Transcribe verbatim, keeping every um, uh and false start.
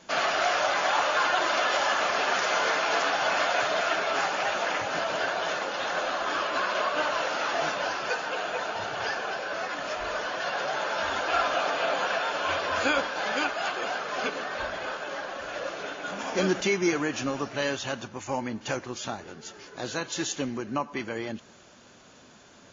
In the T V original, the players had to perform in total silence, as that system would not be very